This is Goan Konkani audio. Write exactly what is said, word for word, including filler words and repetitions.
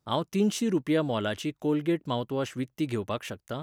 हांव तिनशीं रुपया मोलाची कोलगेट माउथवॉश विकती घेवपाक शकतां?